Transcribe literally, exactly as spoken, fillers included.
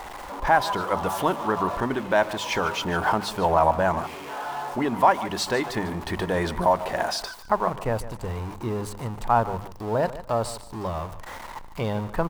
pastor of the Flint River Primitive Baptist Church near Huntsville, Alabama. We invite you to stay tuned to today's broadcast. Our broadcast today is entitled Let Us Love and comes